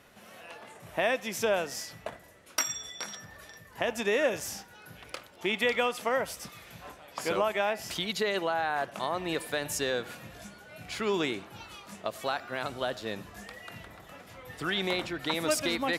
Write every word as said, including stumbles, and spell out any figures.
Heads, he says. Heads it is. P J goes first. Good so luck, guys. P J Ladd on the offensive. Truly a flat ground legend. Three major game escape victories.